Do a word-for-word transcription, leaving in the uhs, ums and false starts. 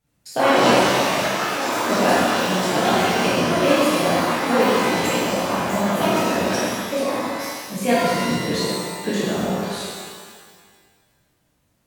Sieltä se pysyvä muutos.